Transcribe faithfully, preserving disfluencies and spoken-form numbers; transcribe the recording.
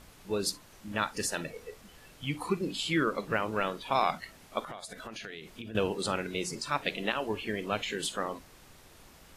was not disseminated. You couldn't hear a ground round talk across the country, even though it was on an amazing topic. And now we're hearing lectures from